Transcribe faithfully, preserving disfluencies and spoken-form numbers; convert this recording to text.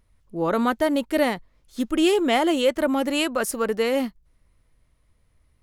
ஓரமா தான் நிக்கறேன், இப்படியே மேல ஏத்துற மாதிரியே பஸ் வருதே.